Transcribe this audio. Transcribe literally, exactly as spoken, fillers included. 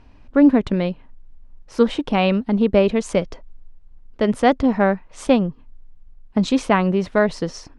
"Bring her to me." So she came, and he bade her sit, then said to her, "Sing." And she sang these verses.